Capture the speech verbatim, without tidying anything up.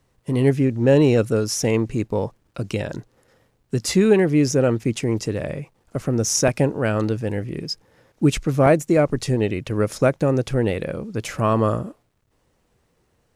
and interviewed many of those same people again. The two interviews that I'm featuring today are from the second round of interviews, which provides the opportunity to reflect on the tornado, the trauma,